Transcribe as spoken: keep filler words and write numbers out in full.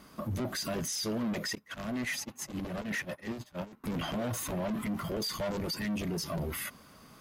wuchs als Sohn mexikanisch-sizilianischer Eltern in Hawthorne im Großraum Los Angeles auf.